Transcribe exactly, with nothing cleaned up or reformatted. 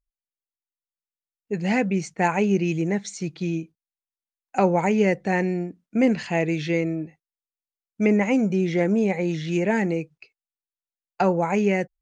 اذهبي استعيري لنفسك أوعية من خارج، من عند جميع جيرانك، أوعية